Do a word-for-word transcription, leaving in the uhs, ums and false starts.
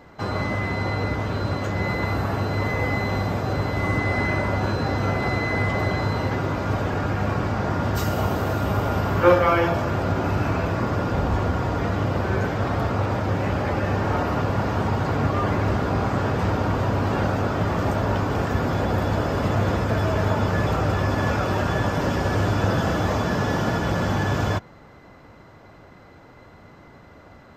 了解。